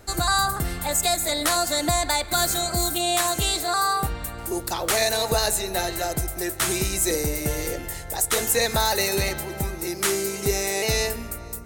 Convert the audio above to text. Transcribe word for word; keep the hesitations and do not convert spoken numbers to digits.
Est-ce que c'est le nom, je mets by poche ou bien en guijon? Pour qu'à ouais dans voisinage là tout méprisé. Parce que c'est malheureux pour tous les milliers.